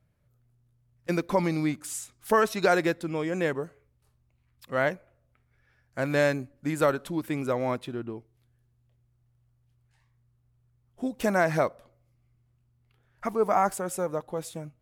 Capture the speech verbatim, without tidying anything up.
in the coming weeks. First, you got to get to know your neighbor, right? And then these are the two things I want you to do. Who can I help? Have we ever asked ourselves that question?